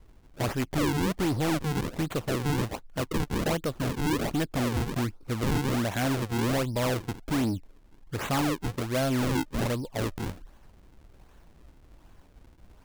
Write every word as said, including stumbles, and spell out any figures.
As we come deeply home to the speak of ideas, I think the sight of my ears mechanism, the baby in the hands of the more ball fifteen, the sound of the well-known Arab outfit.